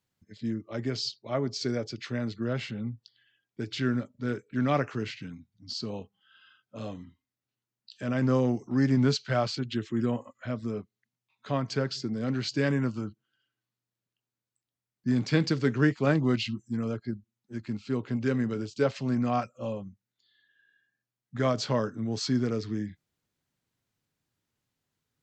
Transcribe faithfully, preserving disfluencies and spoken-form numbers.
If you, I guess I would say that's a transgression, that you're not, that you're not a Christian. And so, um, and I know reading this passage, if we don't have the context and the understanding of the the intent of the Greek language, you know, that could it can feel condemning, but it's definitely not um, God's heart, and we'll see that as we